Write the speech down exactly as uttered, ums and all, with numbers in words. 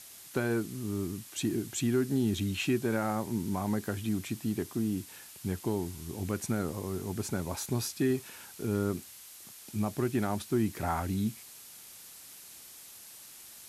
té přírodní říši teda máme každý určitý takový jako obecné, obecné vlastnosti. Naproti nám stojí králík,